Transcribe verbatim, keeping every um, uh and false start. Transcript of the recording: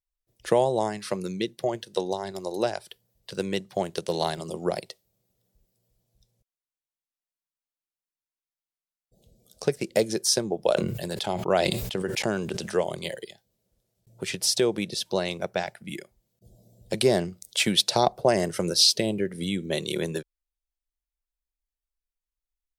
Draw a line from the midpoint of the line on the left to the midpoint of the line on the right. Click the Exit Symbol button in the top right to return to the drawing area, which should still be displaying a back view. Again, choose Top Plan from the Standard View menu in the